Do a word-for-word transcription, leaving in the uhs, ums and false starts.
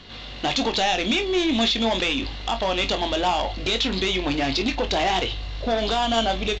Na tuko tayari, mimi Mheshimiwa Mbeyu, hapa wanaita mama lao, Gertrude Mbeyu Mwenyanji, niko tayari kuungana na vile